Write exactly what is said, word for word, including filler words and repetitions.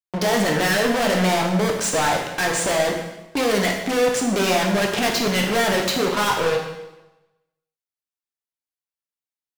It doesn't matter what a man looks like, I said, feeling that Felix and Dan were catching it rather too hotly.